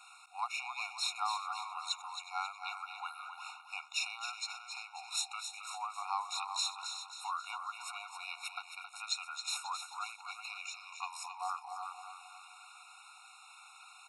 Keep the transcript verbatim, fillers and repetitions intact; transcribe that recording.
Washington stone ringlets grew down everywhere, and chairs and tables stood before the houses, for every family expected visitors for the great vacation of the marble.